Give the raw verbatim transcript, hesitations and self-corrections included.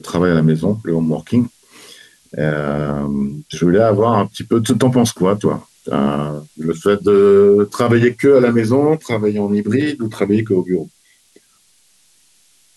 travail à la maison, le home working. Euh, je voulais avoir un petit peu... T'en penses quoi, toi? euh, Le fait de travailler que à la maison, travailler en hybride ou travailler qu'au bureau?